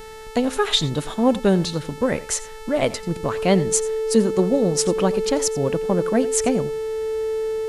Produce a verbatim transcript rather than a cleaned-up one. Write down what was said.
They are fashioned of hard-burned little bricks, red with black ends, so that the walls look like a chessboard upon a great scale.